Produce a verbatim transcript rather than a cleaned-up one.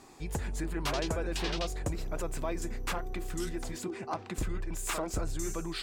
Sind wir meilenweit entfernt, du hast nicht ansatzweise Taktgefühl. Jetzt wirst du abgeführt ins Zwangsasyl, weil du